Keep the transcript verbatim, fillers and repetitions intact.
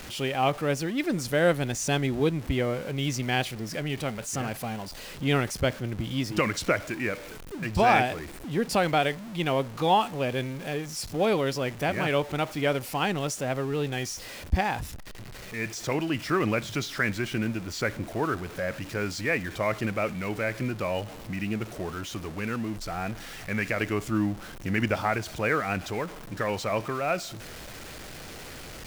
Actually, Alcaraz or even Zverev in a semi wouldn't be a, an easy match for these. I mean, you're talking about semifinals. You don't expect them to be easy. Don't expect it. Yep. Exactly. But you're talking about a you know a gauntlet, and uh, spoilers like that yeah. might open up the other finalists to have a really nice path. It's totally true, and let's just transition into the second quarter with that because, yeah, you're talking about Novak and Nadal meeting in the quarters, so the winner moves on, and they got to go through you know, maybe the hottest player on tour, Carlos Alcaraz.